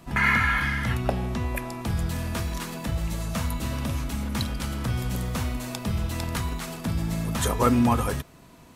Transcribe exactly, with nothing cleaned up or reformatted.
じゃがいもまだ入ってる。